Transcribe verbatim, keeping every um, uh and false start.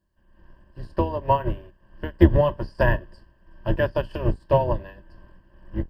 You stole the money. fifty-one percent. I guess I should have stolen it. You